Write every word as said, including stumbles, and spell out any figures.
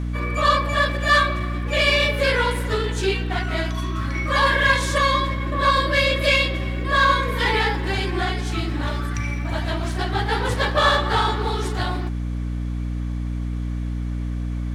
Там-там-там, ветер стучит опять. Хорошо, новый день нам зарядкой начинать. Потому что, потому что, потому что